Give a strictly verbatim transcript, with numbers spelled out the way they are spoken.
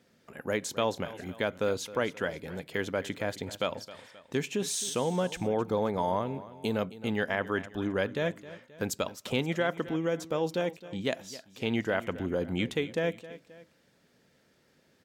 right? Spells matter. You've got the sprite dragon that cares about you casting spells. There's just so much more going on in a in your average blue-red deck than spells. Can you draft a blue-red spells deck? Yes. Can you draft a blue-red mutate deck?